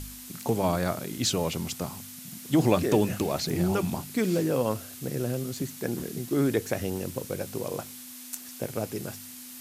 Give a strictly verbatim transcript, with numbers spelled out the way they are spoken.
kovaa ja isoa semmoista juhlan tuntua siihen no, hommaan. Kyllä joo. Meillähän on sitten niin kuin yhdeksän hengen popera tuolla sitten ratinasta